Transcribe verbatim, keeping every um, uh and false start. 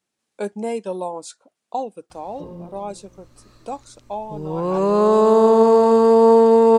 It Nederlânsk alvebtal reizget dochs ôf nei harren.